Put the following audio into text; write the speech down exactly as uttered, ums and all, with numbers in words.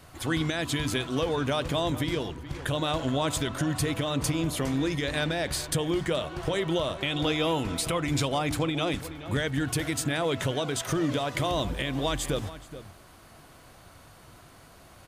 Three matches at lower dot com field. Come out and watch the crew take on teams from Liga M X, Toluca, Puebla, and León starting July twenty-ninth. Grab your tickets now at columbus crew dot com and watch the